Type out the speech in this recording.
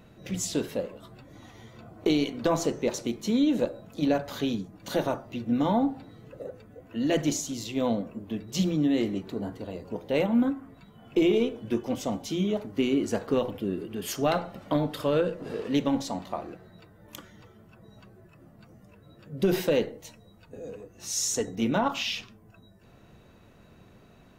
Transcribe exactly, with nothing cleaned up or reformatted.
puisse se faire. Et dans cette perspective, il a pris très rapidement la décision de diminuer les taux d'intérêt à court terme et de consentir des accords de, de swap entre euh, les banques centrales. De fait, euh, cette démarche